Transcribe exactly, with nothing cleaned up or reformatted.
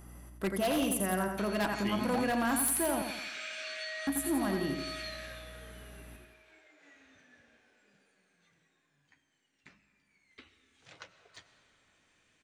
Porque é isso, ela programa, tem uma programação ali.